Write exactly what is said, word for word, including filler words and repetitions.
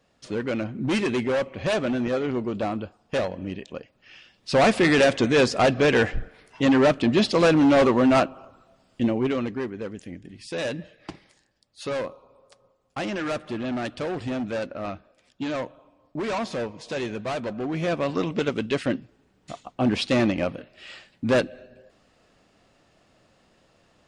So they're going to immediately go up to heaven, and the others will go down to hell immediately. So I figured after this, I'd better interrupt him just to let him know that we're not, you know, we don't agree with everything that he said. So I interrupted him. I told him that, uh, you know, we also study the Bible, but we have a little bit of a different understanding of it. That